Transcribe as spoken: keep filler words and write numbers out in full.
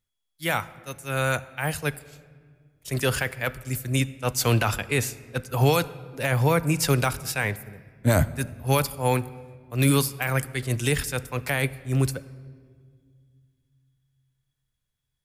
Ja, dat uh, eigenlijk klinkt heel gek. Heb ik liever niet dat zo'n dag er is. Het hoort, er hoort niet zo'n dag te zijn, vind ik. Ja. Dit hoort gewoon... Want nu wil het eigenlijk een beetje in het licht zetten van... Kijk, hier moeten we